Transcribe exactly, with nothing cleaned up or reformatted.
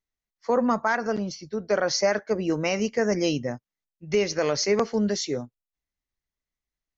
Forma part de l'Institut de Recerca Biomèdica de Lleida des de la seva fundació.